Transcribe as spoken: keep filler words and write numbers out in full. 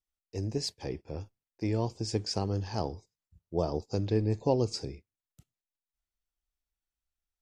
In this paper, the authors examine health, wealth and inequality.